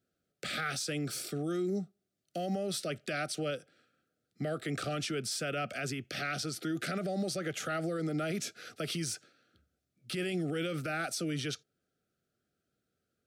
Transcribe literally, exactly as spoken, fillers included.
passing through almost. Like that's what Mark and Khonshu had set up as he passes through, kind of almost like a traveler in the night. Like he's getting rid of that. So he's just